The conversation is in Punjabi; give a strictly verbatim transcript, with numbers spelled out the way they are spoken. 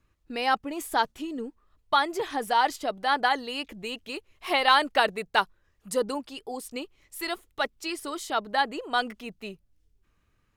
ਮੈਂ ਆਪਣੇ ਸਾਥੀ ਨੂੰ ਪੰਜ ਹਜ਼ਾਰ ਸ਼ਬਦਾਂ ਦਾ ਲੇਖ ਦੇ ਕੇ ਹੈਰਾਨ ਕਰ ਦਿੱਤਾ ਜਦੋਂ ਕੀ ਉਸਨੇ ਸਿਰਫ਼ ਪੱਚੀ ਸੌ ਸ਼ਬਦਾਂ ਦੀ ਮੰਗ ਕੀਤੀ